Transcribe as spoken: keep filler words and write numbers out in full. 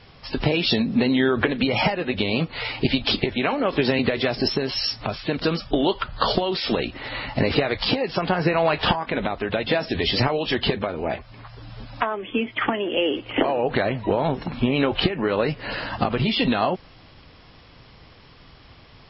the patient, then you're going to be ahead of the game. If you if you don't know if there's any digestive uh, symptoms, look closely. And if you have a kid, sometimes they don't like talking about their digestive issues. How old's your kid, by the way? Um, he's twenty-eight. Oh, okay. Well, he ain't no kid, really. Uh, but he should know.